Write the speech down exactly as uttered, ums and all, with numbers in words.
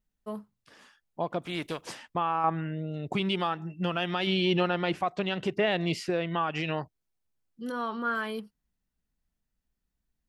Ho capito. Ma mh, quindi ma non hai mai, non hai mai fatto neanche tennis, eh, immagino. No, mai.